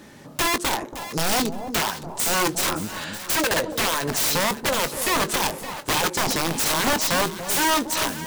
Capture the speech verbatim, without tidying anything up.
都在以短资长，借短期的负债来进行长期资产